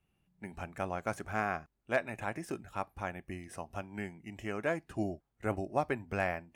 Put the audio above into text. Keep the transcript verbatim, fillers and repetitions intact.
หนึ่งพันเก้าร้อยเก้าสิบห้า และในท้ายที่สุดนะครับภายในปี สองพันหนึ่ง Intel ได้ถูกระบุว่าเป็นแบรนด์